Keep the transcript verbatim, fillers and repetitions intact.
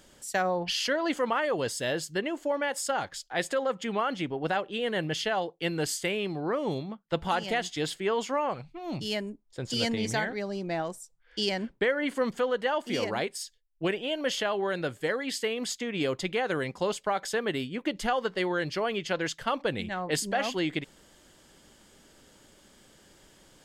So Shirley from Iowa says, the new format sucks. I still love Jumanji, but without Ian and Michelle in the same room, the podcast Ian. just feels wrong. Hmm. Ian, Ian these here. aren't real emails. Ian. Barry from Philadelphia Ian. writes, when Ian and Michelle were in the very same studio together in close proximity, you could tell that they were enjoying each other's company. No, especially no. you could...